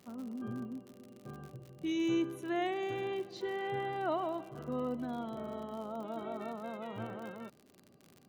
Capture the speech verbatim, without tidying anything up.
i cveće oko nas.